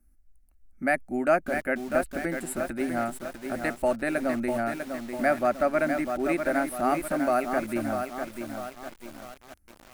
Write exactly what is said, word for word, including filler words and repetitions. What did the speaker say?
ਮੈਂ ਕੂੜਾ ਕਰਕਟ ਡਸਟਬਿਨ 'ਚ ਸੁੱਟਦੀ ਹਾਂ ਅਤੇ ਪੌਦੇ ਲਗਾਉਂਦੀ ਹਾਂ। ਮੈਂ ਵਾਤਾਵਰਨ ਦੀ ਪੂਰੀ ਤਰ੍ਹਾਂ ਸਾਂਭ ਸੰਭਾਲ ਕਰਦੀ ਹਾਂ।